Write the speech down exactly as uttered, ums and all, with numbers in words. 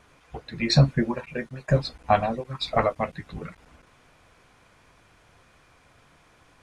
Utilizan figuras rítmicas análogas a la partitura.